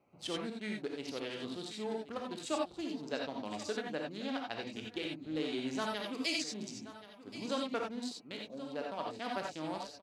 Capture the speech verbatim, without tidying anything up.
Sur YouTube et sur les réseaux sociaux, plein de surprises vous attendent dans les semaines à venir avec des gameplays et des interviews exclusives. Je ne vous en dis pas plus, mais on vous attend avec impatience.